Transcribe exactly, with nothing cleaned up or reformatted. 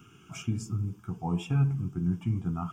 Abschließend mit geräuchert und benötigen danach